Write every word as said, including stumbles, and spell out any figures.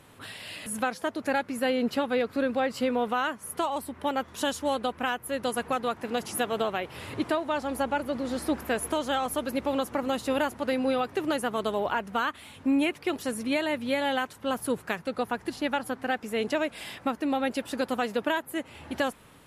Z warsztatu terapii zajęciowej, o którym była dzisiaj mowa, sto osób ponad przeszło do pracy, do Zakładu Aktywności Zawodowej. I to uważam za bardzo duży sukces. To, że osoby z niepełnosprawnością raz podejmują aktywność zawodową, a dwa nie tkwią przez wiele, wiele lat w placówkach, tylko faktycznie warsztat terapii zajęciowej ma w tym momencie przygotować do pracy i to